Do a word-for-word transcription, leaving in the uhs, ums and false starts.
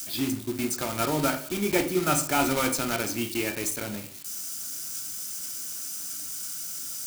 жизнь кубинского народа и негативно сказываются на развитии этой страны.